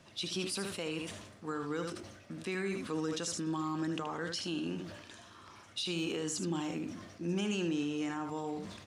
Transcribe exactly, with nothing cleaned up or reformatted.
She keeps her faith. We're a real, very religious mom and daughter team. She is my mini-me, and I will